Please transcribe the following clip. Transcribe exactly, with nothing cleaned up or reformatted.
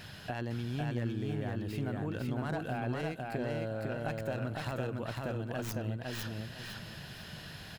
اعلاميين يلي يعني فينا نقول انه مرق عليك اكثر من حرب واكثر من ازمه